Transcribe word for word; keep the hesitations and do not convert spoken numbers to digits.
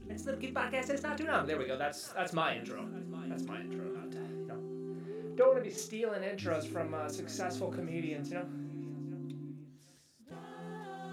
Let's let get back. It's not too long. There we go. That's that's my intro. That's my intro. Not, you know, don't want to be stealing intros from uh, successful comedians, you know.